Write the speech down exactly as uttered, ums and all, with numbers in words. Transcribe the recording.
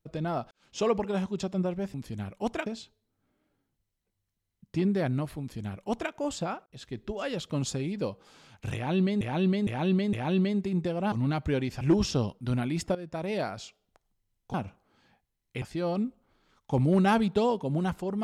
nada. Solo porque las escuchas tantas veces funcionar. Otra vez tiende a no funcionar. Otra cosa es que tú hayas conseguido realmente, realmente, realmente, realmente integrar con una priorización el uso de una lista de tareas como un hábito o como una forma